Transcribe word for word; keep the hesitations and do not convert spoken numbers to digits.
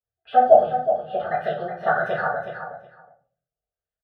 说谢谢，谢谢，是他们最低的，跳得最好的，最好的，最好的。